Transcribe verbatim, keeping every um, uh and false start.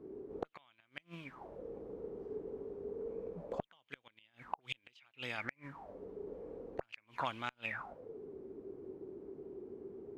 แต่ก่อนนะแม่งเขาตอบเร็วกว่านี้กูเห็นได้ชัดเลยอะแม่งต่างจากเมื่อก่อนมากเลยอะ